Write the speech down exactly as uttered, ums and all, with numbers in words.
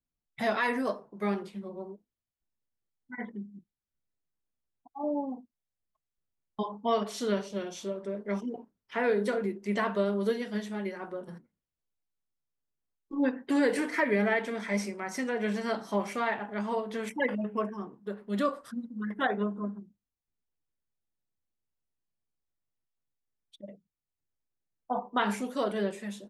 还有艾热，我不知道你听说过吗？爱是哦哦哦，是的，是的，是的，对。然后还有一个叫李李大奔，我最近很喜欢李大奔。对对，就是他原来就是还行吧，现在就真的好帅啊！然后就是帅哥说唱，对，我就很喜欢帅哥说唱。对，哦，满舒克，对的，确实。